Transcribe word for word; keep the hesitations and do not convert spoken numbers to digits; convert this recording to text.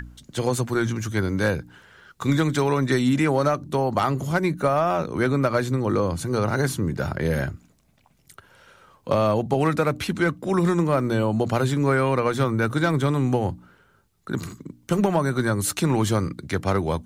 적어서 보내주면 좋겠는데 긍정적으로 이제 일이 워낙 또 많고 하니까 외근 나가시는 걸로 생각을 하겠습니다. 예. 아, 오빠 오늘따라 피부에 꿀 흐르는 것 같네요. 뭐 바르신 거요? 라고 하셨는데 그냥 저는 뭐 그냥 평범하게 그냥 스킨 로션 이렇게 바르고 왔고